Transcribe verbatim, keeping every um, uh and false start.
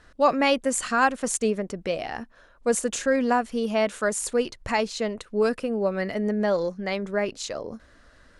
What made this harder for Stephen to bear was the true love he had for a sweet, patient, working woman in the mill named Rachel.